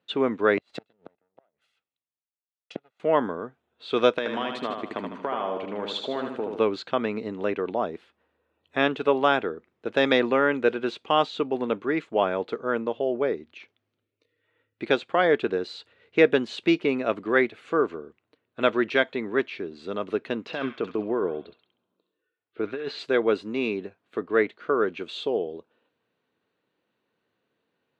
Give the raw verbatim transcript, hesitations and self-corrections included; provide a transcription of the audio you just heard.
to embrace life. To the former, so that they might not become proud nor scornful of those coming in later life, and to the latter, that they may learn that it is possible in a brief while to earn the whole wage. Because prior to this, he had been speaking of great fervor, and of rejecting riches, and of the contempt of the world. For this there was need for great courage of soul,